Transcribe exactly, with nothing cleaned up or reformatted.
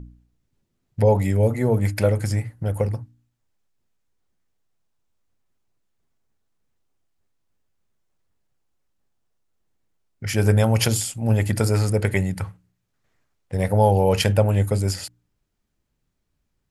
Boggy, Boggy, Boggy, claro que sí, me acuerdo. Ush, yo tenía muchos muñequitos de esos de pequeñito. Tenía como ochenta muñecos de esos.